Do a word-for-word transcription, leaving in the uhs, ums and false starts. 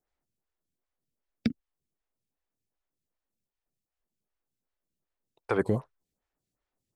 T'avais quoi?